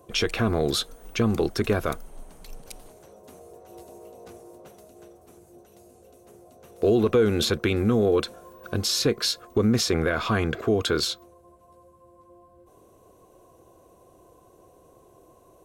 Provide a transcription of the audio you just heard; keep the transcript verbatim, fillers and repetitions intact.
camels jumbled together. All the bones had been gnawed, and six were missing their hind quarters.